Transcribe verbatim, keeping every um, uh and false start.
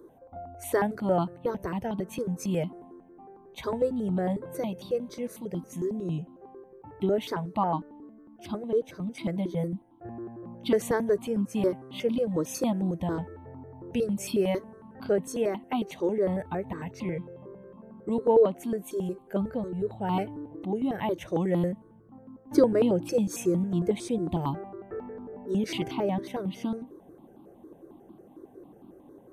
三个要达到的境界，成为你们在天之父的子女，得赏报，成为成全的人。这三个境界是令我羡慕的，并且可借爱仇人而达至。如果我自己耿耿于怀，不愿爱仇人，就没有践行您的训导。您使太阳上升，